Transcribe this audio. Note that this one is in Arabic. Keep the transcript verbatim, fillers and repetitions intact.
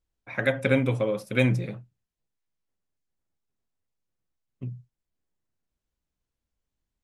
حاجات ترند وخلاص، ترند يعني.